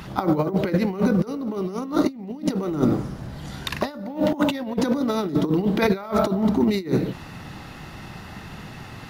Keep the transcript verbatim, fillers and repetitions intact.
Agora, um pé de manga dando banana e muita banana. É bom porque é muita banana, e todo mundo pegava, todo mundo comia.